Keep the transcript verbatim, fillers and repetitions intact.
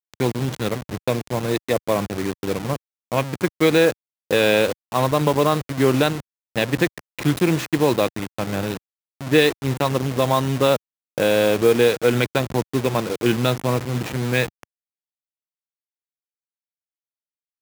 olduğunu düşünüyorum. Lütfen sonra yap parantezi gösteriyorum bunu. Ama bir tık böyle e, anadan babadan görülen yani bir tık kültürmüş gibi oldu artık İslam yani. Bir de insanların zamanında e, böyle ölmekten korktuğu zaman ölümden sonrasını düşünme